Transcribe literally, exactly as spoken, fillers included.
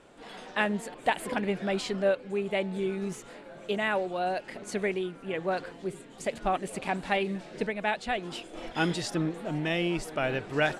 And that's the kind of information that we then use in our work to really, you know, work with sector partners to campaign to bring about change. I'm just am- amazed by the breadth